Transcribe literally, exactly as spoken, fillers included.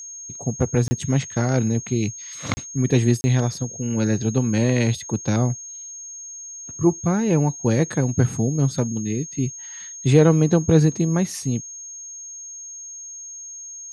e compra presentes mais caros, né? Porque muitas vezes tem relação com um eletrodoméstico e tal. Pro pai é uma cueca, é um perfume, é um sabonete. Geralmente é um presente mais simples.